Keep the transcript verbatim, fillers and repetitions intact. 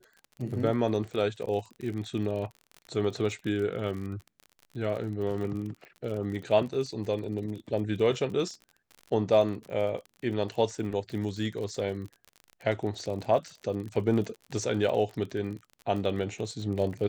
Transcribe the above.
Mhm. Wenn man dann vielleicht auch eben zu einer, sagen wir zum Beispiel, ähm, ja, wenn man ein äh, Migrant ist und dann in einem Land wie Deutschland ist und dann äh, eben dann trotzdem noch die Musik aus seinem Herkunftsland hat, dann verbindet das einen ja auch mit den anderen Menschen aus diesem Land. Weißt